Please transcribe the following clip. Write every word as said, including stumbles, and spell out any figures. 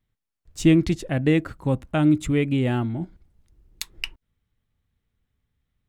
Chieng' tich adek koth ang' chwe gi yamo